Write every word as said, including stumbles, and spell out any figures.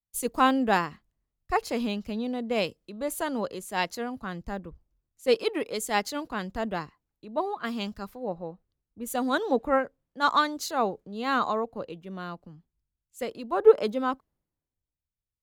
Si kwan do a, ka kyerɛ hɛnkanyi no dɛ ibesiane wɔ Esiakyere nkwanta do. Sɛ idur Esiakyere nkwanta do a, ibohu ahɛnkafo wɔ hɔ. Bisa hɔn mu kor na ɔnkyerɛw nea ɔrekɔ adwuma ako. Sɛ ibodu adwuma